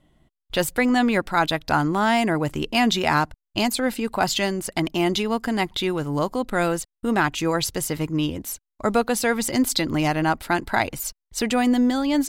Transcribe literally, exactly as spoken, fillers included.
Just bring them your project online or with the Angie app, answer a few questions, and Angie will connect you with local pros who match your specific needs. Or book a service instantly at an upfront price. So join the millions